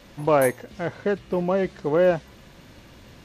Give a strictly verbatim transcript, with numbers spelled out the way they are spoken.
bike. I had to make the